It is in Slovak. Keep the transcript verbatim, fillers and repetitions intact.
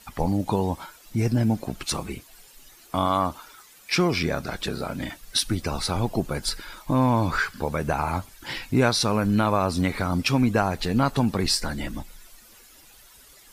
a ponúkol jednému kupcovi. A čo žiadate za ne? Spýtal sa ho kupec. Och, povedá, ja sa len na vás nechám, čo mi dáte, na tom pristanem.